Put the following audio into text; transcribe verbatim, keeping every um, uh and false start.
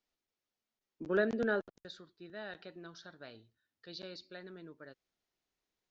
Volem donar el tret de sortida a aquest nou servei, que ja és plenament operatiu.